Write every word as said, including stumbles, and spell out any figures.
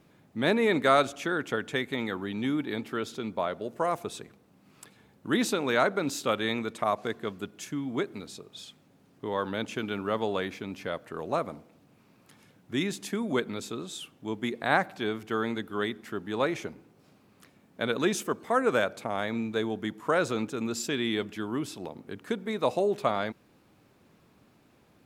Many in God's church are taking a renewed interest in Bible prophecy. Recently, I've been studying the topic of the two witnesses who are mentioned in Revelation chapter eleven. These two witnesses will be active during the Great Tribulation, and at least for part of that time, they will be present in the city of Jerusalem. It could be the whole time.